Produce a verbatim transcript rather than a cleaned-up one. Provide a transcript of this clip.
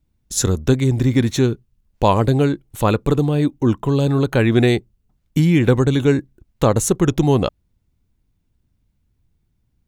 ശ്രദ്ധ കേന്ദ്രീകരിച്ച് പാഠങ്ങൾ ഫലപ്രദമായി ഉൾക്കൊള്ളാനുള്ള കഴിവിനെ ഈ ഇടപെടലുകൾ തടസ്സപ്പെടുത്തുമോന്നാ.